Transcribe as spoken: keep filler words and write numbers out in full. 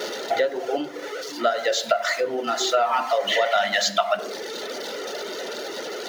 ajaluhum la yastakhiruna sa'atan wa la yastaqdimun.